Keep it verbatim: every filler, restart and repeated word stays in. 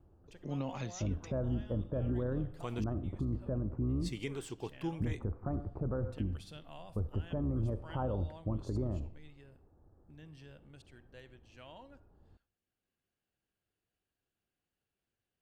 uno al siete. Cuando, siguiendo su costumbre, Frank Tiberski was defending his title once again. Ninja mister David Zhang.